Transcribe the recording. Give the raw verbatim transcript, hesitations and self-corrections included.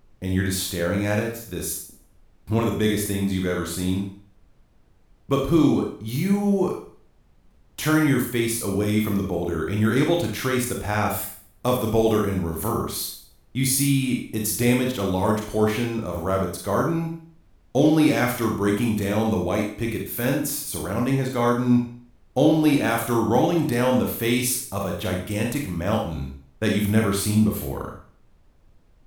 and you're just staring at it, this one of the biggest things you've ever seen. But Pooh, you turn your face away from the boulder and you're able to trace the path of the boulder in reverse. You see it's damaged a large portion of Rabbit's garden. Only after breaking down the white picket fence surrounding his garden, only after rolling down the face of a gigantic mountain that you've never seen before.